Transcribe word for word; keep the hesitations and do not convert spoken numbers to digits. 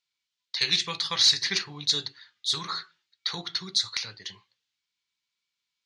Тэгж бодохоор сэтгэл хөвөнцөөд зүрх төг төг цохилоод ирнэ.